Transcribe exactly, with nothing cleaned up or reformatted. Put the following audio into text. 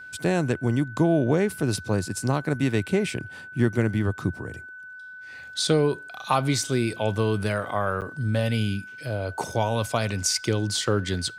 Understand that when you go away for this place, it's not going to be a vacation. You're going to be recuperating. So obviously, although there are many uh, qualified and skilled surgeons